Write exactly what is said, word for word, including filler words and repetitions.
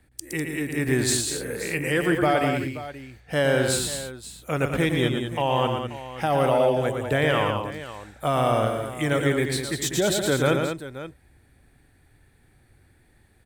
it, it, it is, and everybody has an opinion on how it all went down. Uh, you know, and it's it's just an un-